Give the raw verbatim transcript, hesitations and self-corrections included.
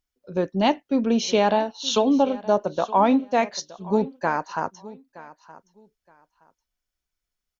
wurdt net publisearre sonder dat er de eintekst goedkard hat.